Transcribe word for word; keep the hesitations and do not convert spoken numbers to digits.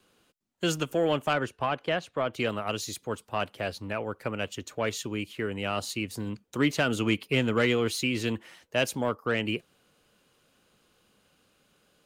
This is the four one fivers podcast, brought to you on the Odyssey Sports Podcast Network, coming at you twice a week here in the off season, three times a week in the regular season. That's Mark Grandy.